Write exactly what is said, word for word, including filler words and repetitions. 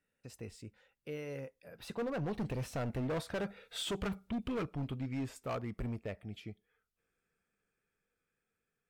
se stessi. E secondo me è molto interessante gli Oscar, soprattutto dal punto di vista dei premi tecnici.